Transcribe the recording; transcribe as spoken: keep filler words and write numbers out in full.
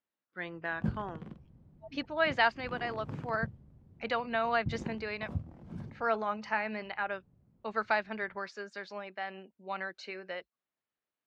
bring back home? People always ask me what I look for. I don't know. I've just been doing it for a long time, and out of over five hundred horses, there's only been one or two that